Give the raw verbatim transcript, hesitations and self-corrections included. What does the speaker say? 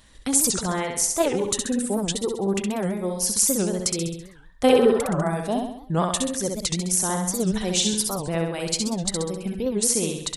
As to clients, they ought to conform to the ordinary rules of civility. They ought, moreover, not to exhibit any signs of impatience while they are waiting until they can be received.